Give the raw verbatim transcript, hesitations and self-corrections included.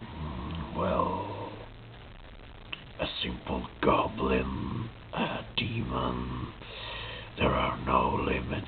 Well, a simple goblin, a demon. There are no limits